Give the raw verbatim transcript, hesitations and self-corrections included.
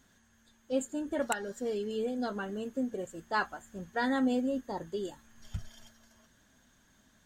Este intervalo se divide normalmente en tres etapas: temprana, media y tardía.